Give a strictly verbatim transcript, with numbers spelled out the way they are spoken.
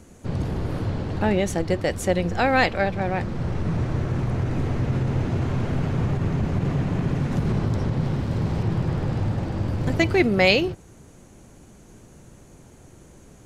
Oh yes, I did that settings. All right, all right, right, right. I think we may